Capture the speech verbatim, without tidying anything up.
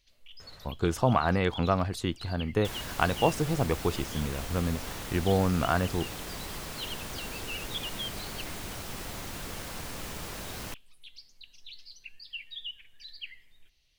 어, 그 섬 안에 관광을 할 수 있게 하는데 안에 버스 회사 몇 곳이 있습니다. 그러면 일본 안에서